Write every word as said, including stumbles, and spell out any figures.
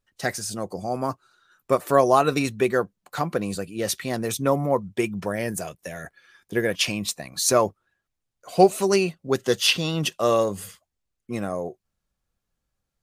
Texas and Oklahoma. But for a lot of these bigger companies like E S P N, there's no more big brands out there that are going to change things. So hopefully with the change of, you know,